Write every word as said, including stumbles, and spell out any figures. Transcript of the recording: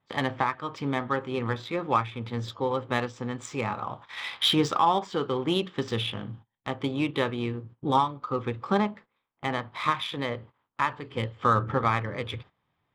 and a faculty member at the University of Washington School of Medicine in Seattle. She is also the lead physician at the U W Long COVID Clinic and a passionate advocate for provider education.